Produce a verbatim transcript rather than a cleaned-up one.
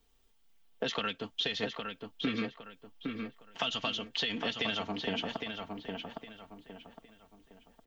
Es correcto, sí, sí, es correcto, sí, sí, es correcto, sí, sí, es correcto. Falso, falso, sí, tienes razón, tienes razón, tienes razón, tienes razón, tienes razón, tienes razón, tienes razón.